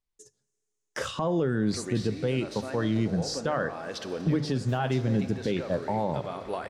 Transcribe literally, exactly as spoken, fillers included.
colors the debate before you even start, which is not even a debate at all.